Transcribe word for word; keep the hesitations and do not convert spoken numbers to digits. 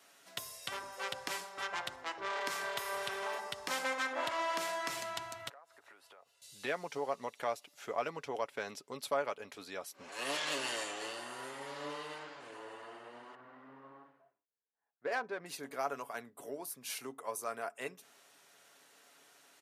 Der Motorrad-Modcast für alle Motorradfans und Zweiradenthusiasten. Während der Michel gerade noch einen großen Schluck aus seiner End...